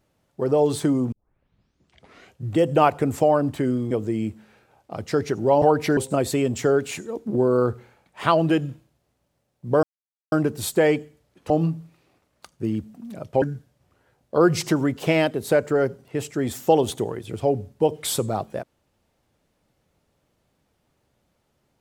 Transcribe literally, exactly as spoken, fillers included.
were those who did not conform to you know, the uh, church at Rome, or Post-Nicene church, were hounded, burned at the stake. The uh, Pope urged to recant, et cetera. History's full of stories. There's whole books about that.